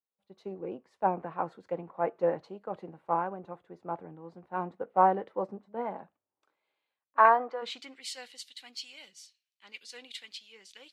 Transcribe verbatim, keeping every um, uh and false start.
After two weeks, found the house was getting quite dirty, got in the fire, went off to his mother-in-law's and found that Violet wasn't there. And uh, she didn't resurface for twenty years. And it was only twenty years later